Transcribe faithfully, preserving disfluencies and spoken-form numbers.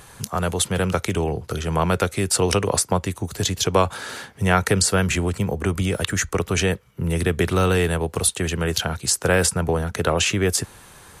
anebo směrem taky dolů. Takže máme taky celou řadu astmatiků, kteří třeba v nějakém svém životním období, ať už protože někde bydleli, nebo prostě, že měli třeba nějaký stres nebo nějaké další věci,